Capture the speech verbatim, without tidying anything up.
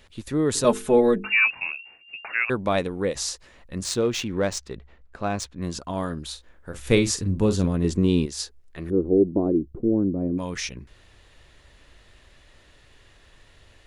She threw herself forward by the wrists, and so she rested, clasped in his arms, her face and bosom on his knees, and her whole body torn by emotion.